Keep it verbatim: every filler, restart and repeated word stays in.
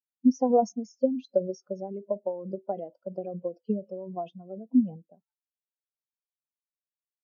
Мы согласны с тем, что вы сказали по поводу порядка доработки этого важного документа.